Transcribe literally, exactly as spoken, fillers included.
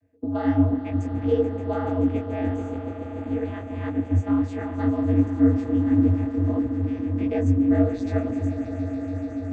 Wow, and to pay wow, look at this. You have to have a testosterone level that is virtually undetectable because most